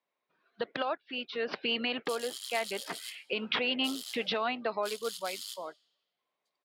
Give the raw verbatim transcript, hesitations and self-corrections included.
The plot features female police cadets in training to join the Hollywood Vice Squad.